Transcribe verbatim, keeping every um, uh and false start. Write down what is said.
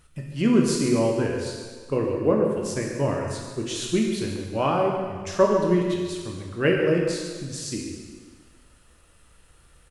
And you would see all this, go to the wonderful Saint Lawrence, which sweeps in wide and troubled reaches from the Great Lakes to the sea.